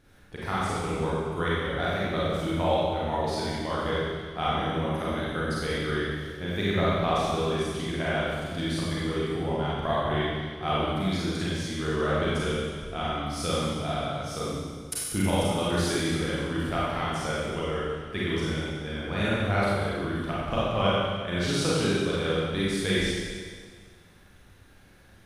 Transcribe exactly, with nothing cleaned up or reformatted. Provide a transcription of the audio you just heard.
the concept would work great. I think about the food hall at Marble City Market, um, and the one coming at Kearns Bakery, and think about the possibilities that you could have to do something really cool on that property. Uh, with the use of the Tennessee River, I've been to um, some uh, some food halls in other cities that have a rooftop concept, whether I think it was in, in Atlanta perhaps, they have a rooftop putt-putt, and it's just such a, like a big space